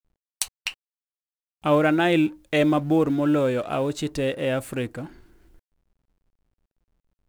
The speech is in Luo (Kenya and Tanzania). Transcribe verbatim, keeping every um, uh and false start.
Aora Nile e mabor moloyo aoche te e Afrika.